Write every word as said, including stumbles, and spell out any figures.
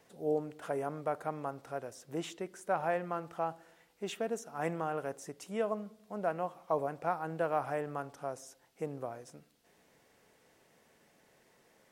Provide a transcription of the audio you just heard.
Om Trayambakam Mantra das wichtigste Heilmantra. Ich werde es einmal rezitieren und dann noch auf ein paar andere Heilmantras hinweisen.